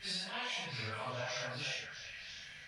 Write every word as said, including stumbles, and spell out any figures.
This is an action figure on that transition.